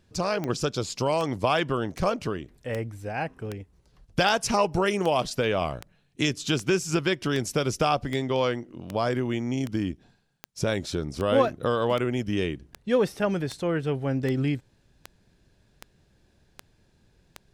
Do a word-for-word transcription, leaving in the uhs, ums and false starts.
Time we're such a strong, vibrant country. Exactly. That's how brainwashed they are. It's just this is a victory instead of stopping and going, why do we need the sanctions, right? Or, or why do we need the aid? You always tell me the stories of when they leave